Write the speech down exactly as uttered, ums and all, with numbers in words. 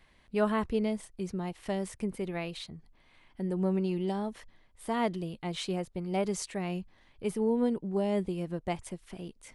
Your happiness is my first consideration, and the woman you love, sadly as she has been led astray, is a woman worthy of a better fate.